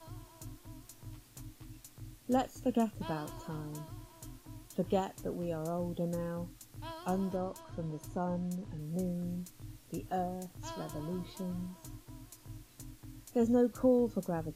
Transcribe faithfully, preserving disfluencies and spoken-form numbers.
Let's forget about time, forget that we are older now, undock from the sun and moon, the earth's revolutions. There's no call for gravity